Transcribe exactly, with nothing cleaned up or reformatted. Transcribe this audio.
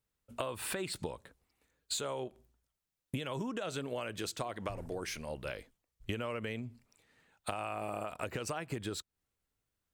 of Facebook. So, you know, who doesn't want to just talk about abortion all day? You know what I mean? Uh, because I could just